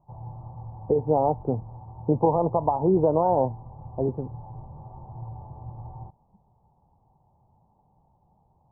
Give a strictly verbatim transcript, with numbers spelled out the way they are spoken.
Exato. Empurrando com a barriga, não é? A gente...